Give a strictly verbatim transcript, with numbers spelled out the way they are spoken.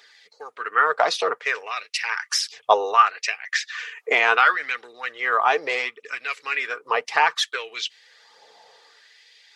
corporate America, I started paying a lot of tax, a lot of tax. And I remember one year I made enough money that my tax bill was